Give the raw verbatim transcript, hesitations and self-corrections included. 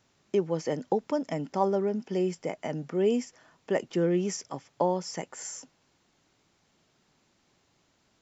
it was an open and tolerant place that embraced plagiarists of all sects